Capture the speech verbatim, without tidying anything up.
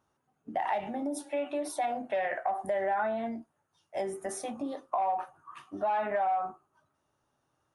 The administrative centre of the raion is the city of Gairagh.